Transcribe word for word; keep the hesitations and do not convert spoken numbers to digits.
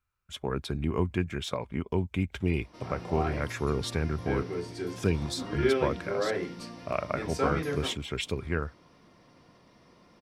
for it's and you outdid yourself. You outgeeked me by quoting actuarial standard board things really in this podcast. Uh, I hope our listeners are still here.